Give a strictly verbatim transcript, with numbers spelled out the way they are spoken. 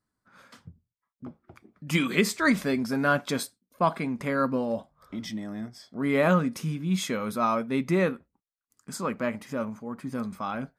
do history things and not just fucking terrible Ancient Aliens reality T V shows. Uh, they did. This is like back in two thousand four, two thousand five.